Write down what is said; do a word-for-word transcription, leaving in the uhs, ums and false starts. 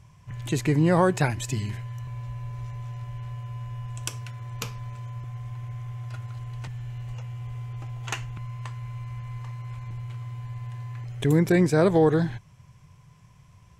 Just giving you a hard time, Steve. Doing things out of order.